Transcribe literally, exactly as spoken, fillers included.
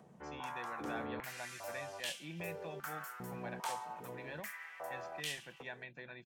sí, de verdad había una gran diferencia y me topo con varias cosas. Lo primero es que efectivamente hay una diferencia